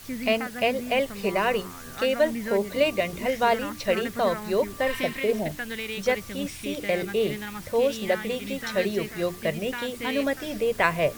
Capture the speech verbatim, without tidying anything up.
N L L खिलाड़ी केवल खोखले डंठल वाली छड़ी का उपयोग कर सकते हैं, जबकि सी एल ए ठोस लकड़ी की छड़ी उपयोग करने की अनुमति देता है।